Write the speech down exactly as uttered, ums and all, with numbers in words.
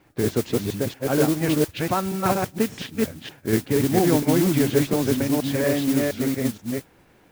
To jest oczywiste, ale również fanatyczne, kiedy mówią ludzie, że są zmęczeni,